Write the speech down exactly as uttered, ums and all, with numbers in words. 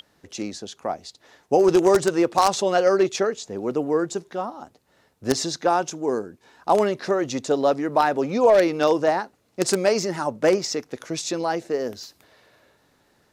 Jesus Christ. What were the words of the apostle in that early church? They were the words of God. This is God's Word. I want to encourage you to love your Bible. You already know that. It's amazing how basic the Christian life is.